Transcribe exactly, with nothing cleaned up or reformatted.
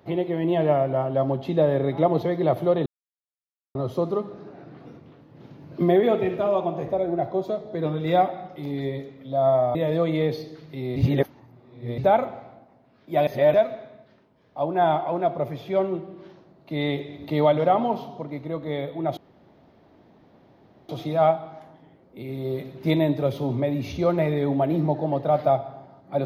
Tiene que venir la, la, la mochila de reclamo, se ve que las flores nosotros. Me veo tentado a contestar algunas cosas, pero en realidad eh, la idea de hoy es eh, estar y agradecer a una, a una profesión que, que valoramos, porque creo que una sociedad eh, tiene entre sus mediciones de humanismo cómo trata